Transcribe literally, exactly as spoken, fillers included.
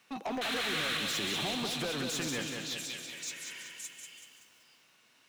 Almost every American city, homeless veterans sitting there.